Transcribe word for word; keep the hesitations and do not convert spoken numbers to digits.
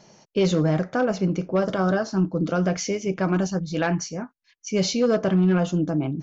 És oberta les vint-i-quatre hores amb control d'accés i càmeres de vigilància, si així ho determina l'Ajuntament.